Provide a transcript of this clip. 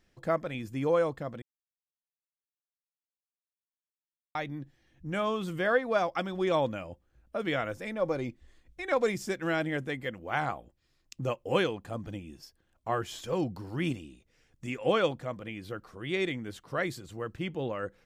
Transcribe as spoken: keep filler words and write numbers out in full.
companies, the oil companies. Biden knows very well. I mean, we all know. Let's be honest. Ain't nobody, ain't nobody sitting around here thinking, wow, the oil companies are so greedy. The oil companies are creating this crisis where people are